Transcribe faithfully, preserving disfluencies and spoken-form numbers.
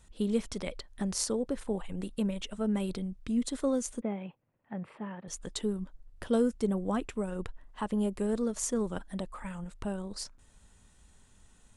He lifted it and saw before him the image of a maiden beautiful as the day and sad as the tomb, clothed in a white robe, having a girdle of silver and a crown of pearls.